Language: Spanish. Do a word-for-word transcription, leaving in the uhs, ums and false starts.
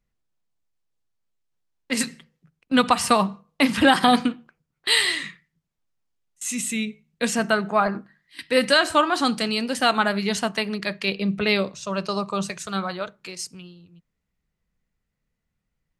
Es- no pasó. En plan. Sí, sí. O sea, tal cual. Pero de todas formas, aun teniendo esta maravillosa técnica que empleo, sobre todo con Sexo en Nueva York, que es mi,